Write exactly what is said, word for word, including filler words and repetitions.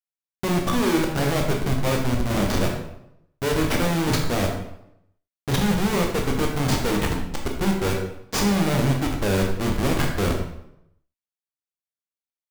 To conclude, I have to compartmentalize. Where the train was stopped. As we grew up at the different stations, the people, seeing that we prepared, would rush them.